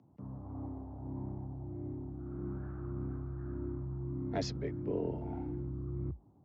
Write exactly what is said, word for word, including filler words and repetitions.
That's a big bull.